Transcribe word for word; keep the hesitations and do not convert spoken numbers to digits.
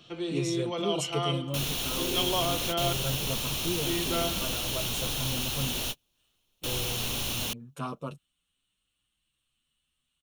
Yes, به sir. Terus kita والأرحام yang kita tahu إن الله كان durante la partita che رقيبا avanza cambiando con eh, cada partita